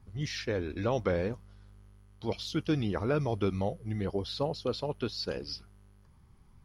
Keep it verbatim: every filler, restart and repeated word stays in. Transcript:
Michel Lambert pour soutenir l'amendement numéro cent soixante-seize.